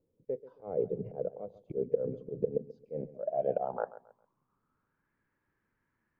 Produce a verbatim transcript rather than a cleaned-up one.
thick hide and had osteoderms within its skin for added armor.